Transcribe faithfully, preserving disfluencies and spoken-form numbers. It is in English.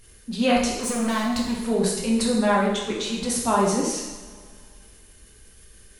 Yet is a man to be forced into a marriage which he despises?